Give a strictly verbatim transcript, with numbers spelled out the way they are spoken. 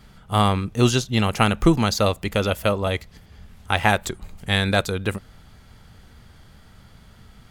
Um, it was just, you know, trying to prove myself because I felt like I had to. And that's a different